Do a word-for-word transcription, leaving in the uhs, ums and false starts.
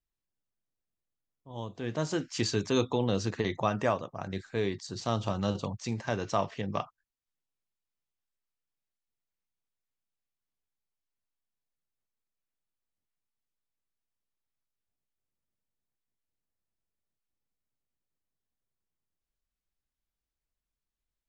哦，对，但是其实这个功能是可以关掉的吧？你可以只上传那种静态的照片吧？